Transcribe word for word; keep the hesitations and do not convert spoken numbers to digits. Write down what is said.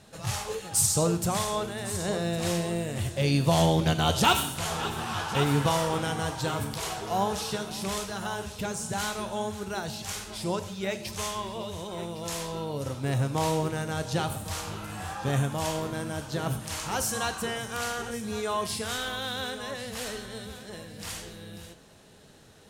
سلطان ایوان نجف، ایوان نجف. عاشق شد هر کس در عمرش، شد یک بار مهمان نجف، مهمان نجف. حسرت انبیا شانه